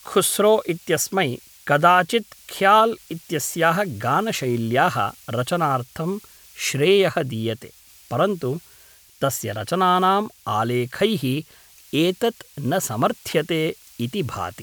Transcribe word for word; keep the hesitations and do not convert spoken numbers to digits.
खुस्रो इत्यस्मै कदाचित् ख्याल् इत्यस्याः गानशैल्याः रचनार्थं श्रेयः दीयते, परन्तु तस्य रचनानाम् आलेखैः एतत् न समर्थ्यते इति भाति।